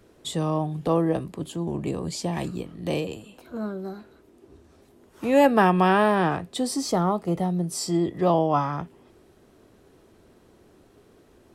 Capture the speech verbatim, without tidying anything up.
熊都忍不住流下眼泪。怎么了？因为妈妈就是想要给他们吃肉啊。